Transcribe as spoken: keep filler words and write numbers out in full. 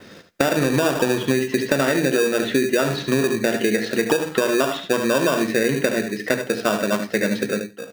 Pärnu maatehus mõistis täna ennelõunal süüdi Ants Nurmbergi, kes oli kohtu all lapsporno omamise ja internetis kättesaadavaks tegemise tõttu.